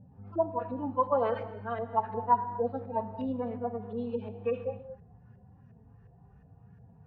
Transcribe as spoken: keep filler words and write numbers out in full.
compartir un poco de eso, ¿no? De esas, de esas, de esos tranquilos, de esas semillas, el queso.